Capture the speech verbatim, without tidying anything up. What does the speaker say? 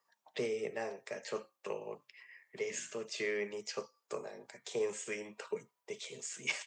で、なんかちょっと、レスト中にちょっとなんか懸垂んとこ行って懸垂